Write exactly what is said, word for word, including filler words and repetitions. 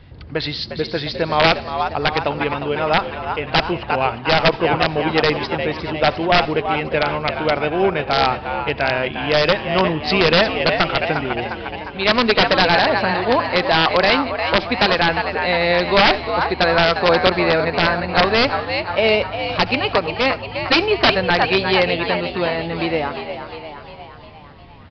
Beste sistema bat aldaketa hundi eman duena da, datuzkoa. Ja gaurko egunean mobilera iristen zaizkizu datua, gure klientera non hartu behar dugun, eta ia ere, non utzi ere, bertan jartzen dugu. Miramondik atera gara, esan dugu, eta orain ospitaleran goaz, ospitalerako etorbide honetan gaude. Jakin nahiko nuke, zein izaten da gehien egiten duzuen bidea?